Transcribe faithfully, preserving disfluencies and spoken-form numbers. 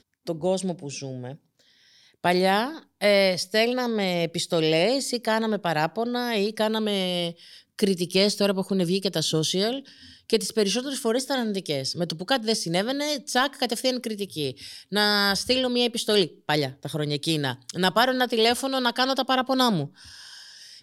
τον κόσμο που ζούμε. Παλιά ε, στέλναμε επιστολές ή κάναμε παράπονα ή κάναμε κριτικές, τώρα που έχουν βγει και τα social, και τις περισσότερες φορές ήταν αρνητικές. Με το που κάτι δεν συνέβαινε, τσακ, κατευθείαν κριτική. Να στείλω μια επιστολή, παλιά, τα χρόνια εκείνα. Να πάρω ένα τηλέφωνο να κάνω τα παραπονά μου.